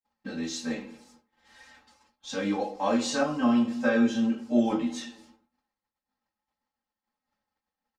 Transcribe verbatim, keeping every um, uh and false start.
of this thing. So your I S O nine thousand audit